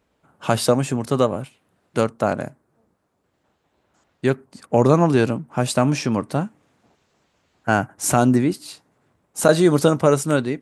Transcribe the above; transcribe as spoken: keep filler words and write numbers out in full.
Haşlanmış yumurta da var. Dört tane. Yok, oradan alıyorum. Haşlanmış yumurta. Ha, sandviç. Sadece yumurtanın parasını ödeyip